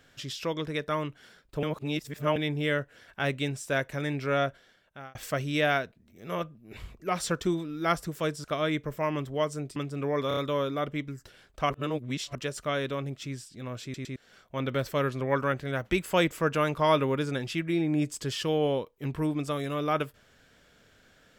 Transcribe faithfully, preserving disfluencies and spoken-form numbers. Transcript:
She struggled to get down to one eight to be found in here against uh, Kalindra. Uh, Fahia, you know, lost her two last two fights. Jessica Eye performance wasn't in the world, although a lot of people thought, you know, we should have Jessica Eye. I don't think she's, you know, she, she's one of the best fighters in the world or anything like that. Big fight for Joanne Calderwood, isn't it? And she really needs to show improvements now. You know, a lot of